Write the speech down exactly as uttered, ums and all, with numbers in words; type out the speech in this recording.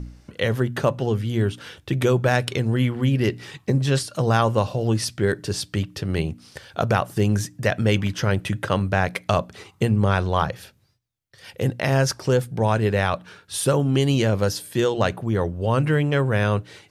every couple of years to go back and reread it and just allow the Holy Spirit to speak to me about things that may be trying to come back up in my life. And as Cliff brought it out, so many of us feel like we are wandering around